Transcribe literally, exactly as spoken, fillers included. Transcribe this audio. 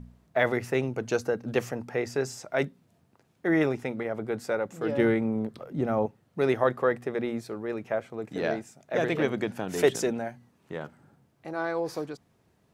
everything, but just at different paces. I, I really think we have a good setup for yeah. doing, you know, really hardcore activities or really casual activities. Yeah, yeah I think we have a good foundation. Fits in there. Yeah. And I also just